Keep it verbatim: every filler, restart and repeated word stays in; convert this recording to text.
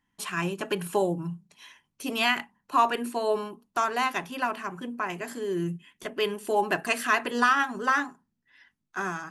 ใช้จะเป็นโฟม ทีเนี้ยพอเป็นโฟมตอนแรกอะที่เราทำขึ้นไปก็คือจะเป็นโฟมแบบคล้ายๆเป็นร่างร่างอ่า